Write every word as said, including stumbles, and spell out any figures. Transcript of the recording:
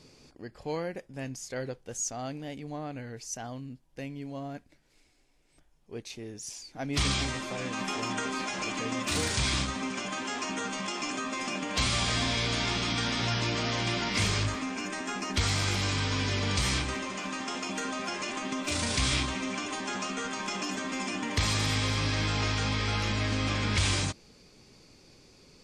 record, then start up the song that you want or sound thing you want, which is, I'm using Amplifier and